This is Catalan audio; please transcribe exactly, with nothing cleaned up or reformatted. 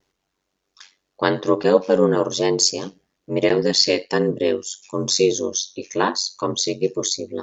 Quan truqueu per una urgència, mireu de ser tan breus, concisos i clars com sigui possible.